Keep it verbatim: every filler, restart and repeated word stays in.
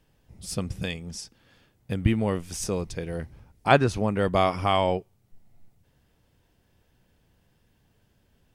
some things and be more of a facilitator. I just wonder about how